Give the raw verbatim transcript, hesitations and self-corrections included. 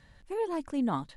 Very likely not.